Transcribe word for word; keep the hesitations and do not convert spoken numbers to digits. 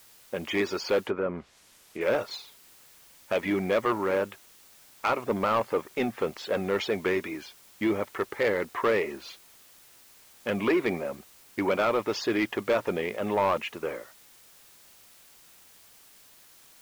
And Jesus said to them, Yes. Have you never read, Out of the mouth of infants and nursing babies you have prepared praise? And leaving them, he went out of the city to Bethany and lodged there.